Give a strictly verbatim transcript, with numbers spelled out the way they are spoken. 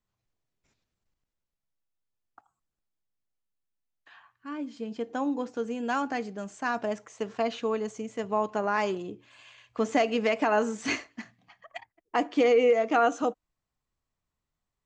Ai, gente, é tão gostosinho, dá vontade de dançar, parece que você fecha o olho assim, você volta lá e consegue ver aquelas aque aquelas roupas